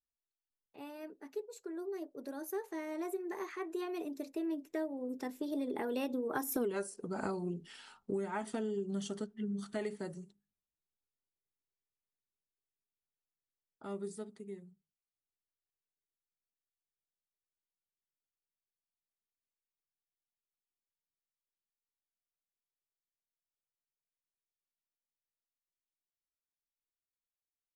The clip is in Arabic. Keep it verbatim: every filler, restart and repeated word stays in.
آم، اكيد مش كلهم هيبقوا دراسة، فلازم بقى حد يعمل انترتينمنت كده وترفيه للاولاد وقص ولزق بقى وال- وعارفة النشاطات المختلفة دي. اه بالظبط كده.